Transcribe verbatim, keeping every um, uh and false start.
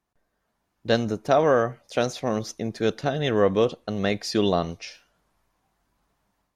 Then the tower transforms into a tiny robot and makes you lunch.